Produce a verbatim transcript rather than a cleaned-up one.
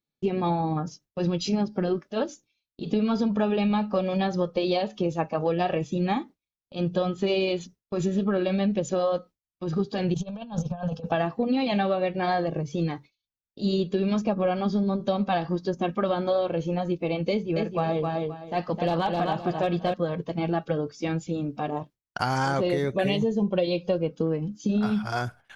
hicimos pues muchísimos productos y tuvimos un problema con unas botellas que se acabó la resina. Entonces, pues ese problema empezó pues justo en diciembre, nos dijeron de que para junio ya no va a haber nada de resina. Y tuvimos que apurarnos un montón para justo estar probando resinas diferentes y ver cuál, cuál se acoplaba para justo ahorita poder tener la producción sin parar. Ah, ok, Entonces, ok. bueno, ese es un proyecto que tuve. Sí, Ajá.